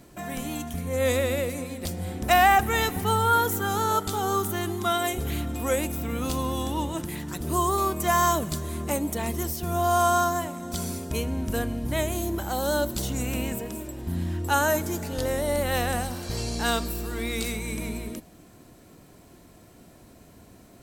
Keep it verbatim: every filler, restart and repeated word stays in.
Every force opposing my breakthrough, I pull down and I destroy. In the name of Jesus, I declare I'm free.